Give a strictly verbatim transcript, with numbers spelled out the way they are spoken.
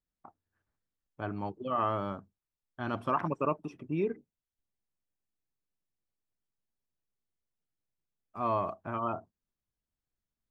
فالموضوع آه، انا بصراحه ما صرفتش كتير. اه. آه،